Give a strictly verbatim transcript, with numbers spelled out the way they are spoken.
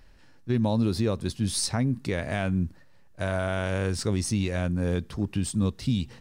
Det vil med andre å si at hvis du senker en, eh, skal vi si en to tusen og ti